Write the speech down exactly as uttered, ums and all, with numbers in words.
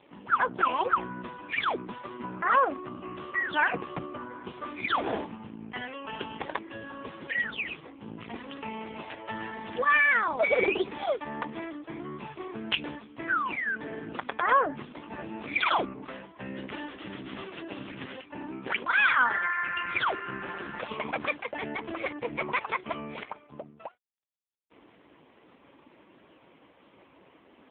Okay. Oh. Sure. Wow. Oh. Wow.